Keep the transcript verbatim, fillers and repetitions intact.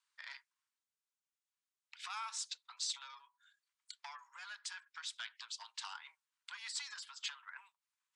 Okay? Fast and slow are relative perspectives on time. Now you see this with children.